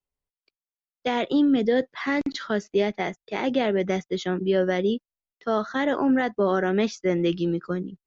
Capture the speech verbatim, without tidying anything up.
در این مداد پنج خاصیت است که اگر به دستشان بیاوری تا آخر عمرت با آرامش زندگی میکنی.